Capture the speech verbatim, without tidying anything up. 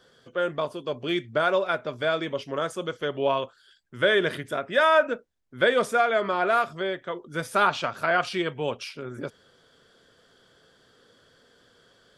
בארצות הברית, Battle at the Valley ב-שמונה עשרה בפברואר, ולחיצת יד, והיא עושה עליה מהלך, וזה סאשה, חייב שיהיה בוטש.